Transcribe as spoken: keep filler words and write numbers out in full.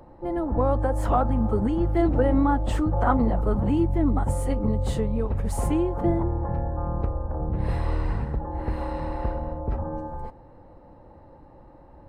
In a world that's hardly believing, with my truth I'm never leaving, my signature you're perceiving.